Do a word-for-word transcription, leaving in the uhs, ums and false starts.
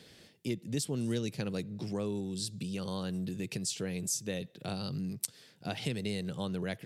it this one really kind of like grows beyond the constraints that um, uh, Hem It In on the record